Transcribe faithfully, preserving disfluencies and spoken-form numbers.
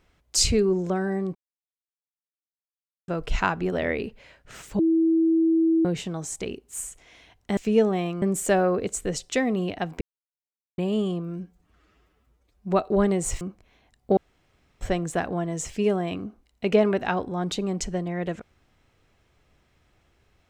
to learn vocabulary for emotional states and feeling. And so it's this journey of being able to name what one is feeling or things that one is feeling, again, without launching into the narrative.